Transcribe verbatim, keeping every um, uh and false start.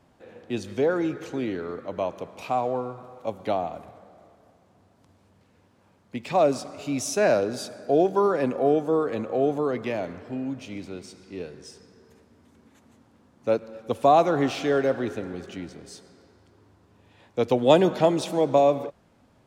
is very clear about the power of God. Because he says over and over and over again who Jesus is. That the Father has shared everything with Jesus. That the one who comes from above